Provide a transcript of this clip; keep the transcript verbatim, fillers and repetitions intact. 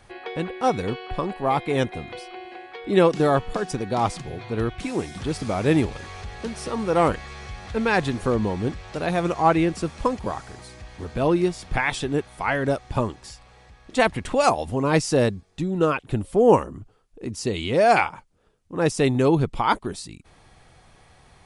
and other punk rock anthems. You know, there are parts of the gospel that are appealing to just about anyone, and some that aren't. Imagine for a moment that I have an audience of punk rockers, rebellious, passionate, fired-up punks. In chapter twelve, when I said, do not conform, they'd say, yeah. When I say no hypocrisy,